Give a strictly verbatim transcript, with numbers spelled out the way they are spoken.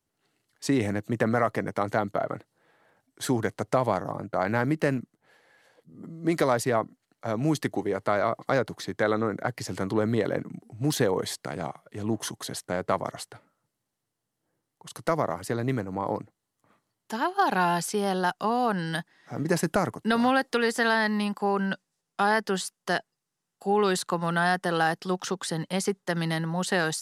siihen, että miten me rakennetaan tämän päivän suhdetta tavaraan tai näin, miten, minkälaisia muistikuvia tai ajatuksia teillä noin äkkiseltään tulee mieleen museoista ja, ja luksuksesta ja tavarasta? Koska tavaraa siellä nimenomaan on. Tavaraa siellä on. Mitä se tarkoittaa? No mulle tuli sellainen niin kuin ajatus, että kuuluisiko mun ajatella, että luksuksen esittäminen museoissa